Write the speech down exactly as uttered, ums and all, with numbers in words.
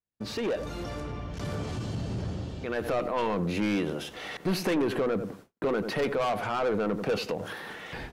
see it. And I thought, oh, Jesus, this thing is going to going to take off hotter than a pistol.